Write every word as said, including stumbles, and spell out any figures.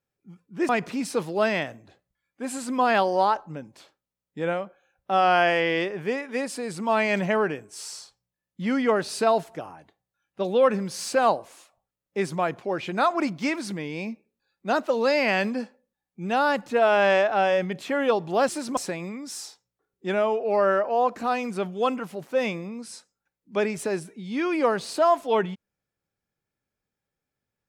this is my piece of land. This is my allotment, you know. Uh, th- this is my inheritance. You yourself, God. The Lord himself is my portion. Not what he gives me, not the land, not uh, uh, material blessings, you know, or all kinds of wonderful things. But he says, you yourself, Lord,